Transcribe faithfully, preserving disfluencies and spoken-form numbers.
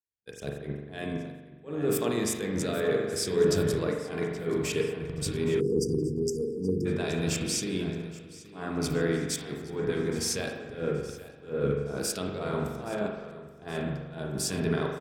I think. And one of the funniest things I saw in terms of like anecdotal shit from Pennsylvania was they did that initial scene. The plan was very straightforward. They were going to set the, the uh, stunt guy on fire and um, send him out